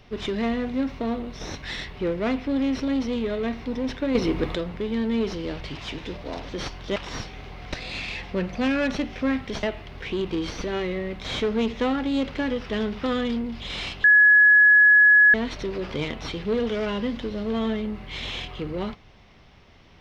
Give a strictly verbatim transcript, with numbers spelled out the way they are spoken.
But you have your faults. Your right foot is lazy, your left foot is crazy. But don't be uneasy, I'll teach you to walk the steps. When Clarence had practiced step, he desired, sure he thought he had got it down fine. He asked her would dance, he wheeled her out into the line. He walked